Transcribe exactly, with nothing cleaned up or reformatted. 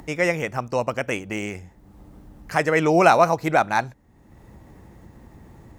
นี่ก็ยังเห็นทำตัวปกติดีใครจะไปรู้แหละว่าเขาคิดแบบนั้น